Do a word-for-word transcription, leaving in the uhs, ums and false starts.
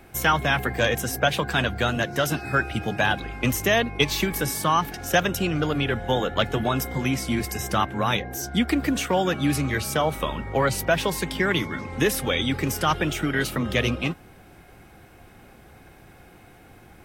South Africa, it's a special kind of gun that doesn't hurt people badly. Instead, it shoots a soft seventeen millimeter bullet like the ones police use to stop riots. You can control it using your cell phone or a special security room. This way, you can stop intruders from getting in.